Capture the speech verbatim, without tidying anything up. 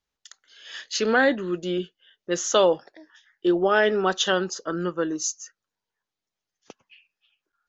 She married Woody Nassau, a wine merchant and novelist.